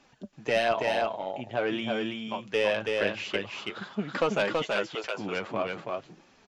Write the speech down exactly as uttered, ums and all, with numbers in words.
there, there or inherently not there friendship. Because I because I switched school very fast.